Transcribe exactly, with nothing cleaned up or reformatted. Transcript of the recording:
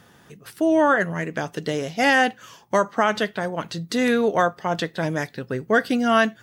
before and write about the day ahead, or a project I want to do, or a project I'm actively working on,